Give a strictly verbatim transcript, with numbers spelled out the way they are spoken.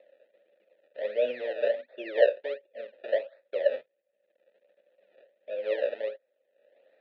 And then we'll want to uh, click and select start. And we're going to make